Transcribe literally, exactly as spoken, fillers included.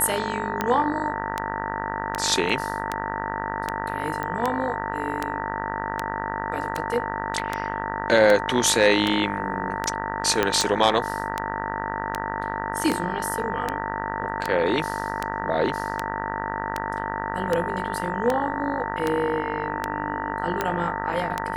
Sei un uomo? Sì. Ok, sei un uomo. E... Vai, tocca a te. Eh, tu sei... sei un essere umano? Sì, sono un essere umano. Ok, vai. Allora, quindi tu sei un uomo e... Allora, ma hai a che